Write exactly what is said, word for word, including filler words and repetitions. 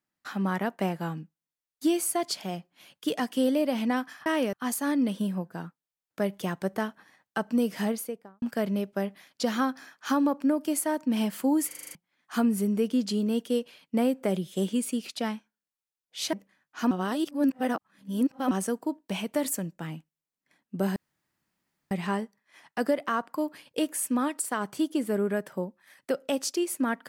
हमारा पैगाम। ये सच है कि अकेले रहना शायद आसान नहीं होगा, पर क्या पता अपने घर से काम करने पर, जहाँ हम अपनों के साथ महफूज, हम जिंदगी जीने के नए तरीके ही सीख जाएं। शायद हम हवाई गुंद पर इन आवाज़ों को बेहतर सुन पाएं। बहरहाल, अगर आपको एक स्मार्ट साथी की ज़रूरत हो तो एच टी स्मार्ट